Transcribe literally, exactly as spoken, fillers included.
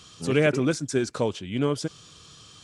So they have to listen to his culture. You know what I'm saying?